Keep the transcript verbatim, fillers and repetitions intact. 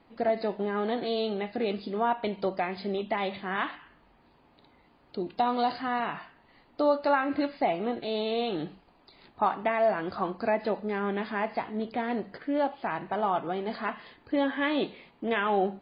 กระจกเงานั่นเองนักเรียนคิดว่าเป็นตัวกลางชนิดใดคะถูกต้องแล้วค่ะตัวกลางทึบแสงนั่นเองเพราะด้านหลังของกระจกเงานะคะจะมีการเคลือบสารประหลอดไว้นะคะเพื่อให้เงา